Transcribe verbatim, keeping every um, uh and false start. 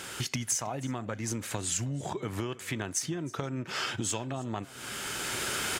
nicht die Zahl, die man bei diesem Versuch wird finanzieren können, sondern man